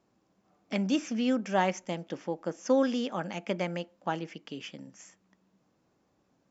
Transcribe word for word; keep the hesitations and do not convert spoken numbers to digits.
and this view drives them to focus solely on academic qualifications